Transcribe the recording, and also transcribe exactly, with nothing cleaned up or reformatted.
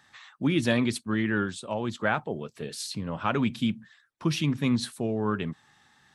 We as Angus breeders always grapple with this. You know, how do we keep pushing things forward and